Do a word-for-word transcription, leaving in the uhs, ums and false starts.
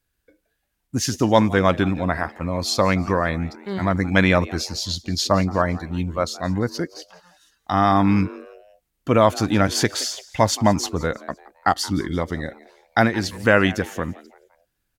This is the one thing I didn't want to happen. I was so ingrained, mm. and I think many other businesses have been so ingrained in universal analytics. Um, but after, you know, six plus months with it, I'm absolutely loving it. And it is very different.